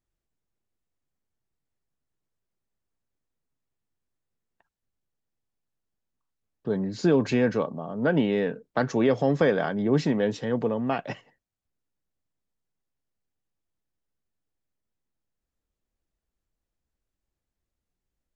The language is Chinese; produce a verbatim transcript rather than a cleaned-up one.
对你自由职业者嘛，那你把主业荒废了呀，你游戏里面钱又不能卖。